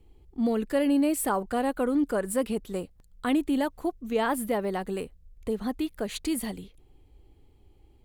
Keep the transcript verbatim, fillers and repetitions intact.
मोलकरणीने सावकाराकडून कर्ज घेतले आणि तिला खूप व्याज द्यावे लागले तेव्हा ती कष्टी झाली.